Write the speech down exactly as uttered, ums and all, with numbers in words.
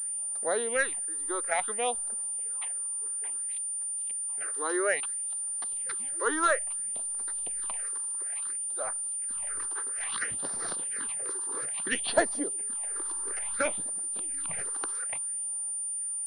Why are you late? Did you go to Taco Bell? Why are you late? Why are you late? Let me catch you!